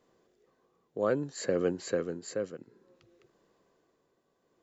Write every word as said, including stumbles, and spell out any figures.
one seven seven seven.